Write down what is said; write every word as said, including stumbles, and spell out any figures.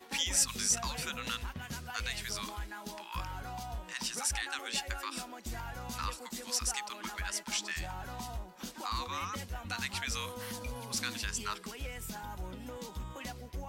Piece und dieses Outfit und dann, dann denke ich mir so, boah, hätte ich jetzt das Geld, dann würde ich einfach nachgucken, wo es das gibt und mir das bestellen. Aber dann denke ich mir so, ich muss gar nicht erst nachgucken.